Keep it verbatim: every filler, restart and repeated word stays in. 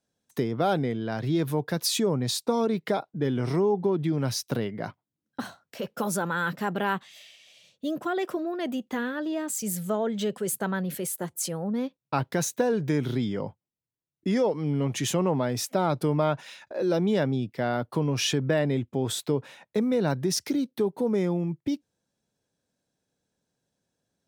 Consisteva nella rievocazione storica del rogo di una strega. Oh, che cosa macabra! In quale comune d'Italia si svolge questa manifestazione? A Castel del Rio. Io non ci sono mai stato, ma la mia amica conosce bene il posto e me l'ha descritto come un piccolo